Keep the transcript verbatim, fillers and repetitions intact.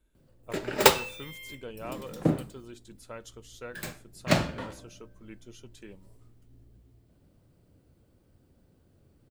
Ab Mitte der fünfziger Jahre öffnete sich die Zeitschrift stärker für zeitgenössische politische Themen.